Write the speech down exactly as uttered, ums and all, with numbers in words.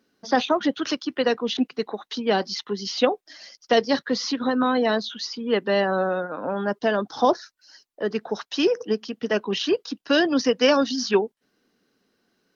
Sachant que j'ai toute l'équipe pédagogique des Courpilles à disposition, c'est-à-dire que si vraiment il y a un souci, eh ben, euh, on appelle un prof euh, des Courpilles, l'équipe pédagogique, qui peut nous aider en visio.